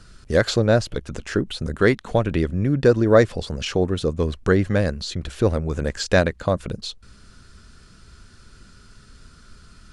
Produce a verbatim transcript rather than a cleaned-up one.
The excellent aspect of the troops and the great quantity of new deadly rifles on the shoulders of those brave men seemed to fill him with an ecstatic confidence.